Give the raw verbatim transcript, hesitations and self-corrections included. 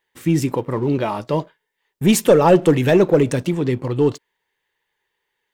fisico prolungato, visto l'alto livello qualitativo dei prodotti